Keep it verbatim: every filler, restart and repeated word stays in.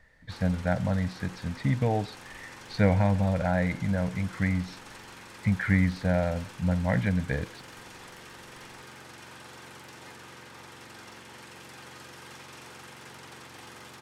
percent of that money sits in T-bills. So how about I, you know, increase increase uh, my margin a bit?